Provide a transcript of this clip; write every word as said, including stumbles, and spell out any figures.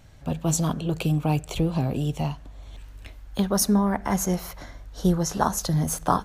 but was not looking right through her either. It was more as if he was lost in his thoughts.